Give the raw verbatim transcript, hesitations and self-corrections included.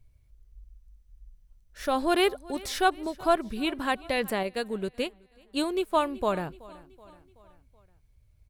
শহরের উৎসবমুখর ভিড়ভাট্টার জায়গাগুলোতে ইউনিফর্ম পরা